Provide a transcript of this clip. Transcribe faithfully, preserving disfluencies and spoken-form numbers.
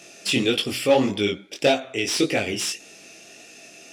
C'est une autre forme de Ptah et Soccharis.